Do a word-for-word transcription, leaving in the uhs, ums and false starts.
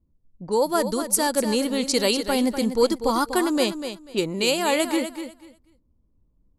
கோவா தூத்சாகர் நீர்வீழ்ச்சி ரயில் பயணத்தின் போது பார்க்கணுமே, என்னே அழகு!